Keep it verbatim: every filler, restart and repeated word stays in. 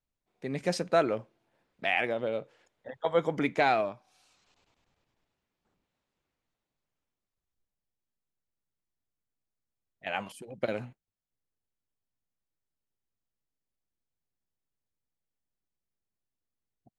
Tienes que aceptarlo. Verga, pero es como complicado. Éramos súper.